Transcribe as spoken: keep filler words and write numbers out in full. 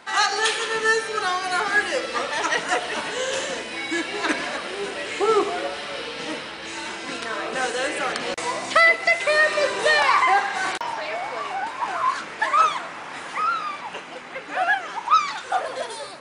I listen to this one, I want to hurt him. No, those aren't his. Turn the cameras back!